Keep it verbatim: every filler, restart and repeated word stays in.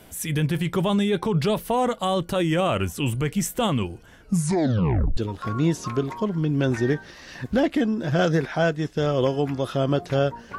zidentyfikowany jako Jafar Al-Tayyar z Uzbekistanu. الخميس بالقرب من منزله، لكن هذه الحادثة رغم ضخامتها